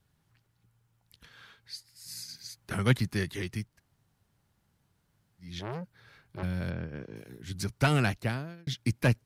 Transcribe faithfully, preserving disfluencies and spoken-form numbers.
C'est un gars qui, était, qui a été intelligent, euh, je veux dire, dans la cage, était